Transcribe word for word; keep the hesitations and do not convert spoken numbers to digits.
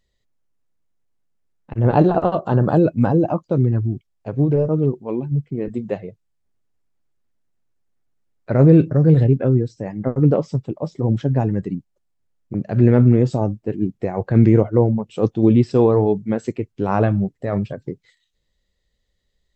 انا مقلق انا مقلق مقلق اكتر من ابوه. ابوه ده راجل والله ممكن يوديه في داهيه. راجل راجل غريب قوي يا اسطى، يعني الراجل ده اصلا في الاصل هو مشجع لمدريد من قبل ما ابنه يصعد بتاع، وكان بيروح لهم ماتشات وليه صور وهو ماسك العلم وبتاع ومش عارف ايه.